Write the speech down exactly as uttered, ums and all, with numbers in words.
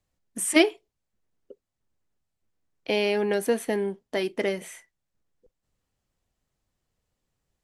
Sí, eh, unos sesenta y tres.